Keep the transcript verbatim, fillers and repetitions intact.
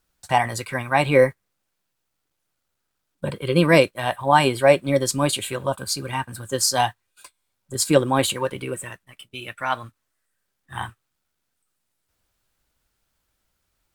This pattern is occurring right here. But at any rate, uh, Hawaii is right near this moisture field. We'll have to see what happens with this uh, this field of moisture, what they do with that. That could be a problem. Uh,